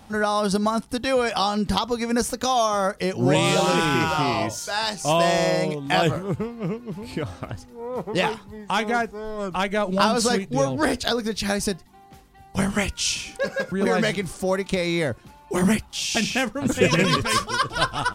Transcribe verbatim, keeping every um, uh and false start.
hundred dollars a month to do it on top of giving us the car. It was really? the best oh, thing ever. God. Yeah. I got I got one I was like, deal. We're rich. I looked at Chad. I said, we're rich. We were making forty K a year. We're rich. I never made anything.